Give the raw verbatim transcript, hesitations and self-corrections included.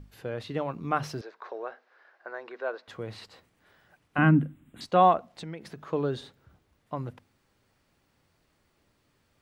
first. You don't want masses of colour, and then give that a twist. And start to mix the colours on the